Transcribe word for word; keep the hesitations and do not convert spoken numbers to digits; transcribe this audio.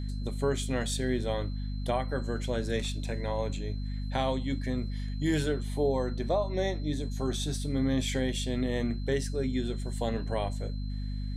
the first in our series on Docker virtualization technology, how you can use it for development, use it for system administration, and basically use it for fun and profit.